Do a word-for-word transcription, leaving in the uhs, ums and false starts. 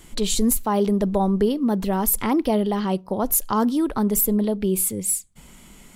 Petitions filed in the Bombay, Madras and Kerala High Courts argued on the similar basis.